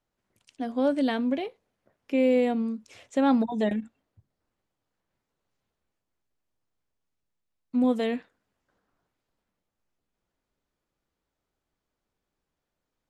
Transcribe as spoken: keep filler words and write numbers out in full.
Los Juegos del Hambre, que mm, se llama Mother. Mother.